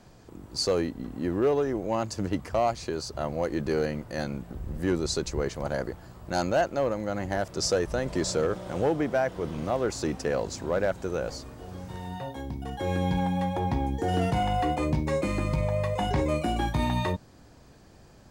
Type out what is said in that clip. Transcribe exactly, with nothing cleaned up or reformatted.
So you really want to be cautious on what you're doing and view the situation, what have you. Now on that note, I'm going to have to say thank you, sir, and we'll be back with another Sea Tales right after this.